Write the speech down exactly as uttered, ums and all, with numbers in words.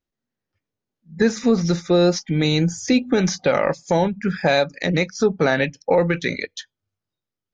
This was the first main sequence star found to have an exoplanet orbiting it.